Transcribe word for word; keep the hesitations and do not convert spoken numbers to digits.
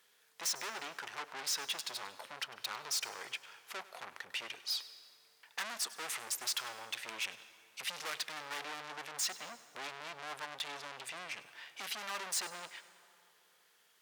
This ability could help researchers design quantum data storage for quantum computers. And that's all from us this time on Diffusion. If you'd like to be on radio and you live in Sydney, we need more volunteers on Diffusion. If you're not in Sydney,